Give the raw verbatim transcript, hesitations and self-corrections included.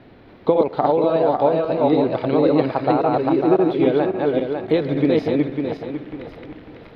gobolka awdal ee aqoonta iyo ilbaxnimada iyo xaqaaradda iyo idinku yeelan ee gudbinaysa